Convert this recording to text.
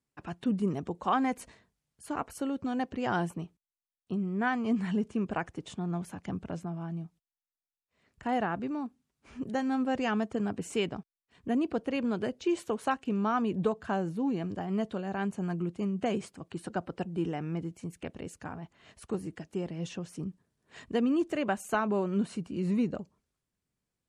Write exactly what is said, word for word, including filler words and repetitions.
pa tudi ne bo konec, so absolutno neprijazni in nanje naletim praktično na vsakem praznovanju. Kaj rabimo? Da nam verjamete na besedo, da ni potrebno, da čisto vsaki mami dokazujem, da je netoleranca na gluten dejstvo, ki so ga potrdile medicinske preiskave, skozi katere je šel sin, da mi ni treba s sabo nositi izvidov.